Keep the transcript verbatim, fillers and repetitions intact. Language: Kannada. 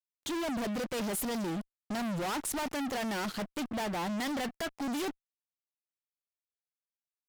ರಾಷ್ಟ್ರೀಯ ಭದ್ರತೆ ಹೆಸರಲ್ಲಿ ನಮ್ ವಾಕ್ ಸ್ವಾತಂತ್ರ್ಯನ ಹತ್ತಿಕ್ದಾಗ ನನ್ ರಕ್ತ ಕುದಿಯುತ್ತ